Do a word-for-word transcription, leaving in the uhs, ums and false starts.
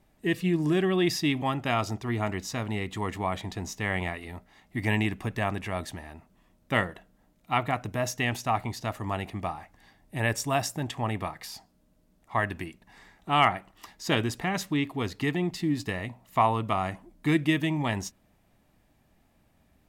If you literally see one thousand three hundred seventy-eight George Washingtons staring at you, you're going to need to put down the drugs, man. Third, I've got the best damn stocking stuffer money can buy, and it's less than twenty bucks. Hard to beat. All right, so this past week was Giving Tuesday, followed by Good Giving Wednesday.